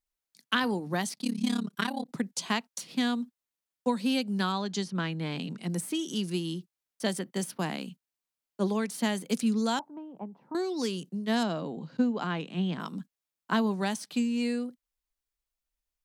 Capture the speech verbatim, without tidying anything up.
I will rescue him. I will protect him, for he acknowledges my name. And the C E V says it this way. The Lord says, if you love me and truly know who I am, I will rescue you